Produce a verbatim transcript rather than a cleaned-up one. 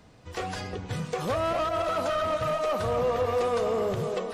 हो